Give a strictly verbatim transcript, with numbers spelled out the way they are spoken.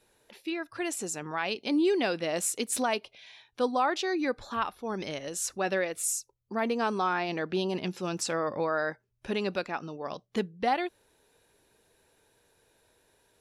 fear of criticism, right? And you know this. It's like the larger your platform is, whether it's writing online or being an influencer or putting a book out in the world, the better